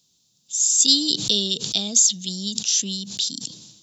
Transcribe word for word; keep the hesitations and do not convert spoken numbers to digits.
C A S V three P.